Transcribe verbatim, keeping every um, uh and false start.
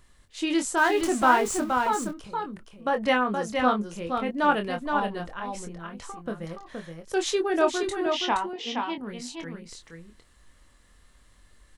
She decided, she decided to buy some, to buy plum, some cake, plum cake, but Downs' plum cake plum had not enough, not enough icing on top of it, of it, so she went so over she to went a shop in Henry Street. Street.